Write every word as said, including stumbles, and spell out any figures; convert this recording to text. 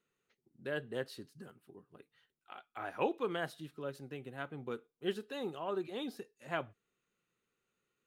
That that shit's done for. Like, I, I hope a Master Chief Collection thing can happen, but here's the thing: all the games have